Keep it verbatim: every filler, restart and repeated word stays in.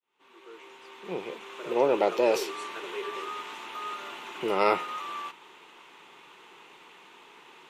Been wondering about this. Nah.